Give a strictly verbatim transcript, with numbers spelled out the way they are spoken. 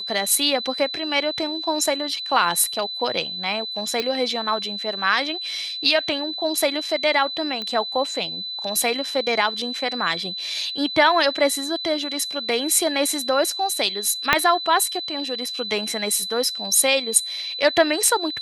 burocracia, porque primeiro eu tenho um conselho de classe, que é o COREN, né? O Conselho Regional de Enfermagem, e eu tenho um conselho federal também, que é o COFEN, Conselho Federal de Enfermagem. Então, eu preciso ter jurisprudência nesses dois conselhos, mas ao passo que eu tenho jurisprudência nesses dois conselhos, eu também sou muito